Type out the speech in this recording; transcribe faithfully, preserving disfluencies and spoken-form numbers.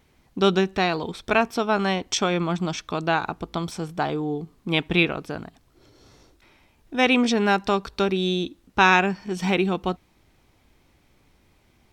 do detailov spracované, čo je možno škoda a potom sa zdajú neprirodzené. Verím, že na to, ktorý pár z Harryho Pottera